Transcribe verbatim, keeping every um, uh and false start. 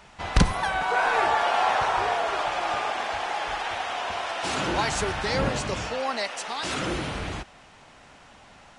All right, so there is the horn at time.